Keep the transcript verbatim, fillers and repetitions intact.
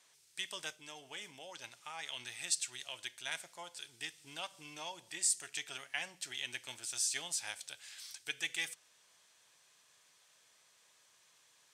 people that know way more than I on the history of the clavichord did not know this particular entry in the Konversationshefte, but they gave